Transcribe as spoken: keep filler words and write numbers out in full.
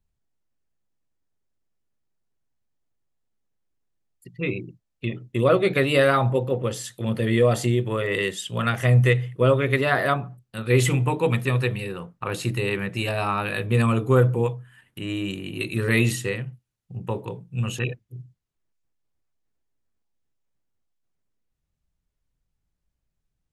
Sí, i- igual lo que quería era un poco, pues, como te vio así, pues, buena gente. Igual lo que quería era reírse un poco metiéndote miedo. A ver si te metía el miedo en el cuerpo y, y reírse un poco. No sé.